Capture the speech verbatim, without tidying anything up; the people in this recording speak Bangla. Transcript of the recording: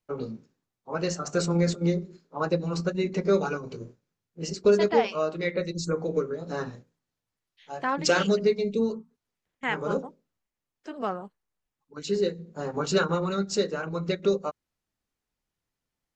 নেই। আমাদের স্বাস্থ্যের সঙ্গে সঙ্গে আমাদের মনস্তাত্ত্বিক দিক থেকেও ভালো হতে হবে। বিশেষ করে দেখো, সেটাই। আহ, তুমি একটা জিনিস লক্ষ্য করবে, হ্যাঁ, আর তাহলে কি? যার মধ্যে কিন্তু, হ্যাঁ, হ্যাঁ বলো। বলো, তুমি বলো। বলছি যে, হ্যাঁ বলছি যে আমার মনে হচ্ছে যার মধ্যে একটু